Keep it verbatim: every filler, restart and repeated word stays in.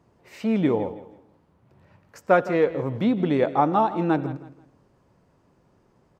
Филио. Кстати, в Библии она иногда